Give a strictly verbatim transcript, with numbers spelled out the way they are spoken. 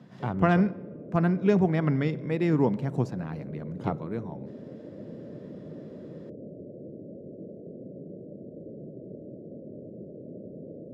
เพราะนั้นเพราะนั้นเรื่องพวกนี้มันไม่ไม่ได้รวมแค่โฆษณาอย่างเดียวมันเกี่ยวกับเรื่องของ